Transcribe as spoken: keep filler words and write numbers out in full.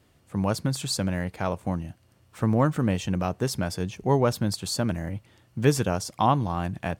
from Westminster Seminary, California. For more information about this message or Westminster Seminary, visit us online at